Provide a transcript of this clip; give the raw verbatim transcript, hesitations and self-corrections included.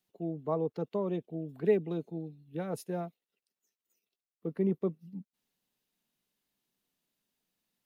cu balotătoare, cu greblă, cu de-astea, pe când e pe